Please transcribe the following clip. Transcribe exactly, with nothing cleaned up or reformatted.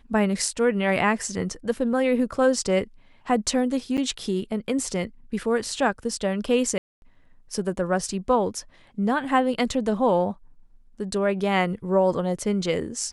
By an extraordinary accident, the familiar who closed it had turned the huge key an instant before it struck the stone casing, so that the rusty bolt, not having entered the hole, the door again rolled on its hinges.